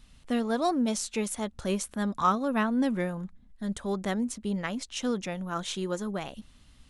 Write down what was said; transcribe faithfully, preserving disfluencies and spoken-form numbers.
Their little mistress had placed them all around the room and told them to be nice children while she was away.